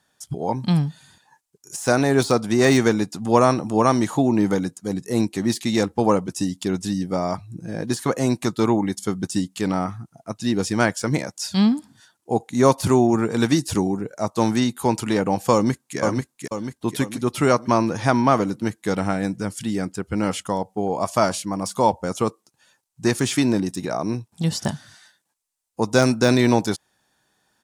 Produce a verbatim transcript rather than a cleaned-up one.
på. Mm. Sen är det så att vi är ju väldigt, våran, våran mission är ju väldigt, väldigt enkel. Vi ska hjälpa våra butiker att driva, eh, det ska vara enkelt och roligt för butikerna att driva sin verksamhet. Mm. Och jag tror, eller vi tror, att om vi kontrollerar dem för mycket, för mycket, för mycket, då, tycker, för mycket, då tror jag att man hämmar väldigt mycket av den här den fria entreprenörskap och affärsmannaskap. Jag tror att det försvinner lite grann. Just det. Och den, den är ju någonting